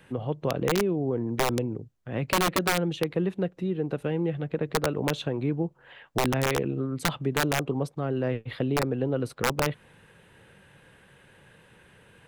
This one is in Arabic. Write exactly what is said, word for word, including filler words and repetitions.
نحطه عليه ونبيع منه. يعني كده كده انا مش هيكلفنا كتير، انت فاهمني، احنا كده كده القماش هنجيبه، واللي هي صاحبي ده اللي عنده المصنع اللي هيخليه يعمل لنا السكراب